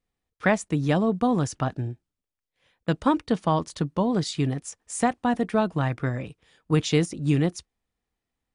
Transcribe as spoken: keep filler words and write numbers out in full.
Press the yellow bolus button. The pump defaults to bolus units set by the drug library, which is units